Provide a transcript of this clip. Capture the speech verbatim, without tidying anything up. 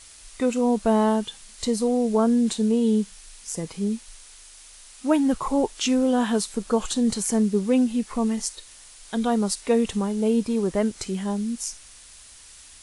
"Good or bad, 'tis all one to me," said he. "When the court jeweller has forgotten to send the ring he promised, and I must go to my lady with empty hands."